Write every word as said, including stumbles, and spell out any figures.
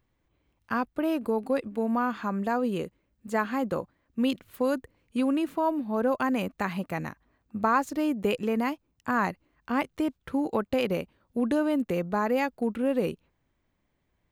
ᱟᱯᱲᱮ ᱜᱚᱜᱚᱡ ᱵᱳᱢᱟ ᱦᱟᱢᱞᱟᱣᱤᱭᱟᱹ, ᱡᱟᱦᱟᱸᱭ ᱫᱚ ᱢᱤᱫ ᱯᱷᱟᱹᱫᱽ ᱤᱭᱩᱱᱤᱯᱷᱚᱨᱢ ᱦᱚᱨᱚᱜ ᱟᱱᱮ ᱛᱟᱦᱮᱸ ᱠᱟᱱᱟ, ᱵᱟᱥ ᱨᱮᱭ ᱫᱮᱡ ᱞᱮᱱᱟᱭ ᱟᱨ ᱟᱡᱛᱮ ᱴᱷᱩᱼᱚᱴᱮᱡ ᱨᱮ ᱩᱰᱟᱹᱣ ᱮᱱᱛᱮ ᱵᱟᱨᱭᱟ ᱠᱩᱴᱨᱟ ᱨᱮᱭ